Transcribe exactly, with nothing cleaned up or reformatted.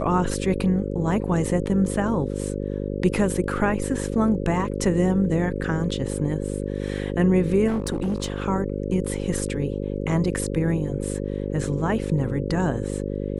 awe-stricken likewise at themselves, because the crisis flung back to them their consciousness and revealed to each heart its history and experience, as life never does,